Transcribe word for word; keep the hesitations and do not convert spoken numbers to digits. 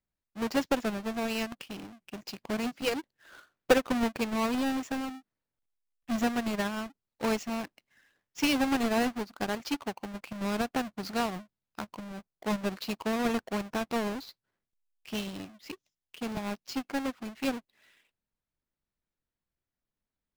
Muchas personas ya sabían que, que el chico era infiel, pero como que no había esa, esa manera, o esa, sí, esa manera de juzgar al chico, como que no era tan juzgado, a como cuando el chico le cuenta a todos que sí, que la chica le fue infiel.